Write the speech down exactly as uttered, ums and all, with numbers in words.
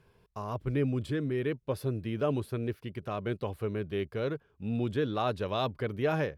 آپ نے مجھے میرے پسندیدہ مصنف کی کتابیں تحفے میں دے کر مجھے لاجواب کر دیا ہے!